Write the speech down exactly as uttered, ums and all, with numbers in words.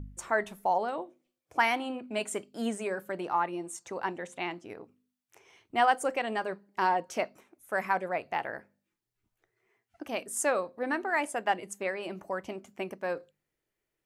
It's hard to follow. Planning makes it easier for the audience to understand you. Now let's look at another uh, tip for how to write better. Okay, so remember I said that it's very important to think about